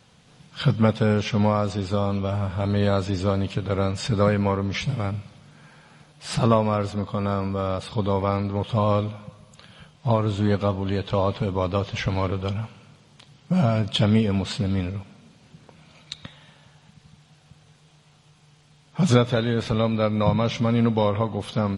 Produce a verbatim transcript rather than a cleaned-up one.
خدمت شما عزیزان و همه عزیزانی که دارن صدای ما رو میشنون سلام عرض میکنم و از خداوند متعال آرزوی قبولی طاعات و عبادات شما رو دارم و جمیع مسلمین رو. حضرت علیه السلام در نامش، من اینو بارها گفتم،